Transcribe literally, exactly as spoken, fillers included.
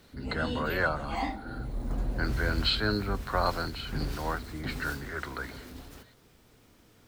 Cabrera, in Vicenza province in northeastern Italy.